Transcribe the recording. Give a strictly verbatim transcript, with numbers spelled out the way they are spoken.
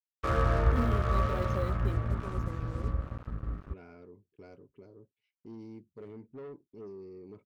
Me parece distinto como se llama. Claro, claro, claro. Y por ejemplo, eh, más